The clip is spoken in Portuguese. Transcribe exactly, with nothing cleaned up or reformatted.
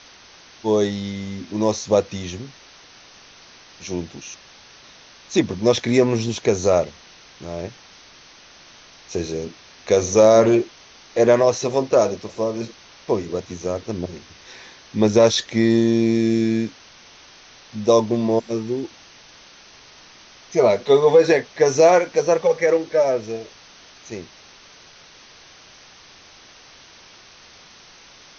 foi o nosso batismo, juntos. Sim, porque nós queríamos nos casar, não é? Ou seja, casar era a nossa vontade. Eu estou a falar de... Pô, e batizar também. Mas acho que, de algum modo, sei lá, o que eu vejo é que casar, casar qualquer um casa. Sim.